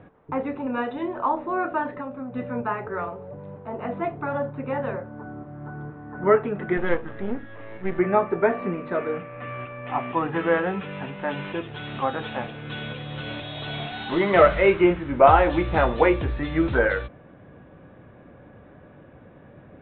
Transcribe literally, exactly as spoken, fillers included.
As you can imagine, all four of us come from different backgrounds, and ESSEC brought us together. Working together as a team, we bring out the best in each other. Our perseverance and friendship got us there. Bringing our A game to Dubai, we can't wait to see you there.